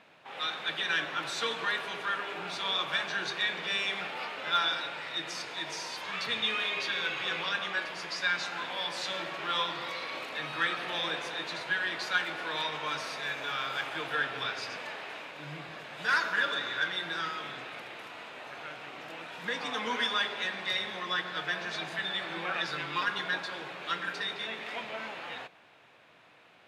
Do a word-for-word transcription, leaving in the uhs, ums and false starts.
Uh, again, I'm, I'm so grateful for everyone who saw Avengers Endgame. Uh, it's, it's continuing to be a monumental success. We're all so thrilled and grateful. It's, it's just very exciting for all of us, and uh, I feel very blessed. Mm-hmm. Not really. I mean, um, making a movie like Endgame or like Avengers Infinity War is a monumental undertaking.